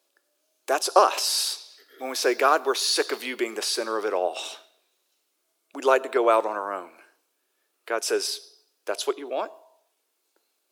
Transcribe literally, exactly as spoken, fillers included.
That's us when we say, God, we're sick of you being the center of it all. We'd like to go out on our own. God says, that's what you want?